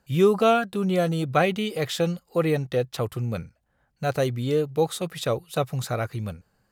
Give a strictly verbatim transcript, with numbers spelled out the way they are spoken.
युगआ दुनियानि बायदि एक्शन-ओरिएन्टेड सावथुनमोन, नाथाय बियो बक्स अफिसाव जाफुंसाराखैमोन।